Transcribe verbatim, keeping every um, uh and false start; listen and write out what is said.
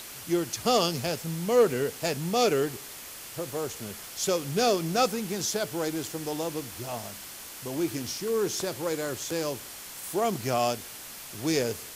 Your tongue hath murder, had muttered perverseness. So no, nothing can separate us from the love of God. But we can sure separate ourselves from God with